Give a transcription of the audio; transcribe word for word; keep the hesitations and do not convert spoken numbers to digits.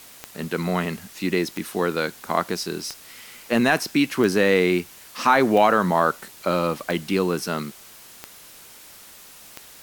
in Des Moines a few days before the caucuses. And that speech was a high watermark of idealism.